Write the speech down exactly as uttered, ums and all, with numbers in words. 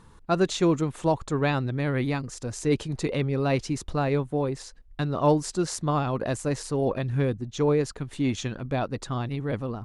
Other children flocked around the merry youngster, seeking to emulate his play or voice, and the oldsters smiled as they saw and heard the joyous confusion about the tiny reveller.